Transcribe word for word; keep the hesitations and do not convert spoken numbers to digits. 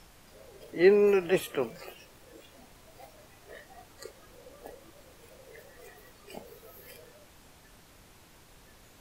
in distance.